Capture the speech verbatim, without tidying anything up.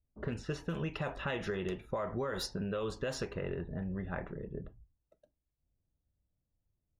consistently kept hydrated fared worse than those desiccated and rehydrated.